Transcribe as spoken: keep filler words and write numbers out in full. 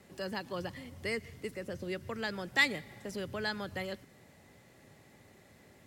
toda esa cosa. Entonces, dice que se subió por las montañas, se subió por las montañas.